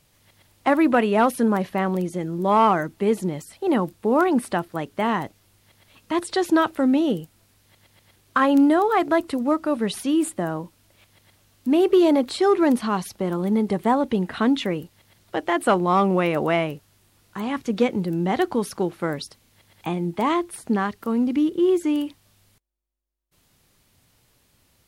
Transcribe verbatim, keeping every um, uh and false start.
Everybody else in my family's in law or business, you know, boring stuff like that. That's just not for me. I know I'd like to work overseas, though. Maybe in a children's hospital in a developing country, but that's a long way away. I have to get into medical school first, and that's not going to be easy.